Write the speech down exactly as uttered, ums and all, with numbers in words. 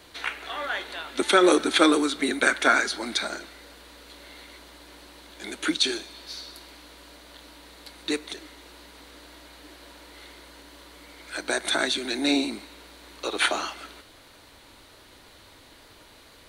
All right, now. The fellow, the fellow was being baptized one time, and the preacher dipped him. I baptize you in the name of the Father,